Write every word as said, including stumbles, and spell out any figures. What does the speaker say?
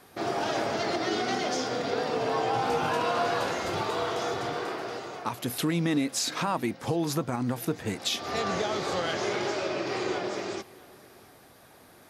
After three minutes, Harvey pulls the band off the pitch. Let him go for it.